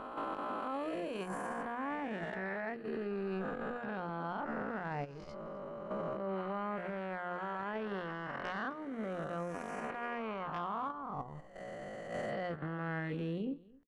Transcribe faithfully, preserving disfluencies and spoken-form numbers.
Alright. While they're lying down, they don't cry at all, said Marty.